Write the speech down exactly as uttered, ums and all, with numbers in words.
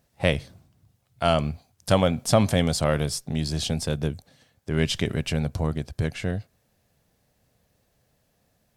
hey, um, someone, some famous artist, musician said that the rich get richer and the poor get the picture.